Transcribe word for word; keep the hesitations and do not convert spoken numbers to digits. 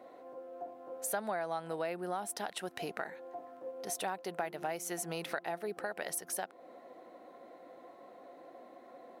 Somewhere along the way, we lost touch with paper, distracted by devices made for every purpose except